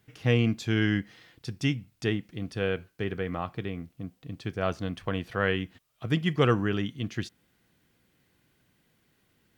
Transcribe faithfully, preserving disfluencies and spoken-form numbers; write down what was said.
keen to to dig deep into B two B marketing in, in two thousand twenty-three. I think you've got a really interesting